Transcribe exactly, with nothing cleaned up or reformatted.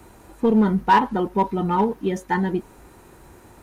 Formen part del Poble Nou i estan habitats.